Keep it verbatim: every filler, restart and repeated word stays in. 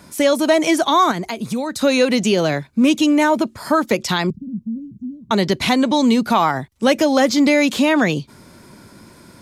Sales event is on at your Toyota dealer, making now the perfect time on a dependable new car, like a legendary Camry.